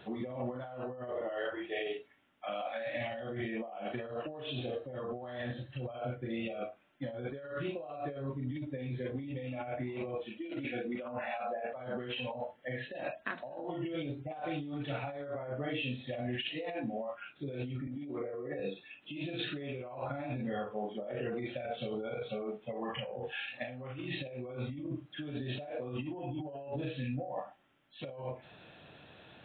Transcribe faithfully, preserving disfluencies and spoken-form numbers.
We don't, we're not aware of our everyday, uh, in our everyday lives. There are forces of clairvoyance, telepathy. Uh, you know, there are people out there who can do things that we may not be able to do because we don't have that vibrational extent. All we're doing is tapping you into higher vibrations to understand more so that you can do whatever it is. Jesus created all kinds of miracles, right? Or at least that's so, that, so, so we're told. And what he said was, you, to his disciples, you will do all this and more. So